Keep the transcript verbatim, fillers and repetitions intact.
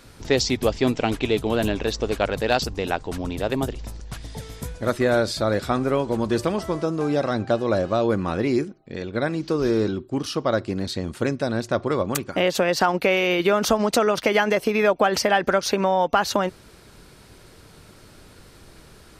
Situación tranquila y cómoda en el resto de carreteras de la Comunidad de Madrid. Gracias, Alejandro. Como te estamos contando, hoy ha arrancado la EBAU en Madrid, el gran hito del curso para quienes se enfrentan a esta prueba, Mónica. Eso es, aunque John, son muchos los que ya han decidido cuál será el próximo paso en